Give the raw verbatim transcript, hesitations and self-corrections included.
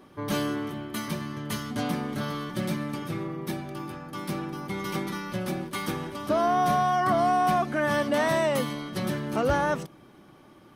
Poor old granddad left